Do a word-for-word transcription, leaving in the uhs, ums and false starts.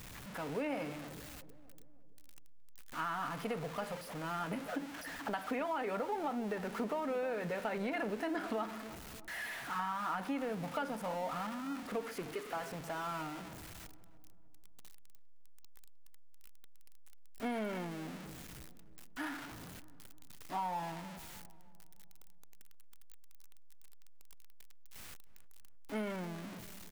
그러니까 왜? 아, 아기를 못 가졌구나. 나 그 영화 여러 번 봤는데도 그거를 내가 이해를 못했나 봐. 아, 아기를 못 가져서, 아, 그럴 수 있겠다, 진짜. 음. 어. 음.